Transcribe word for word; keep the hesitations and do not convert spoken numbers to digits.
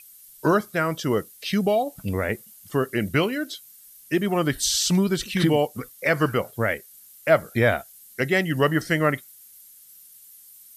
Earth down to a cue ball, right? For in billiards, it'd be one of the smoothest cue, cue ball ever built, right? Ever, yeah. Again, you rub your finger on it.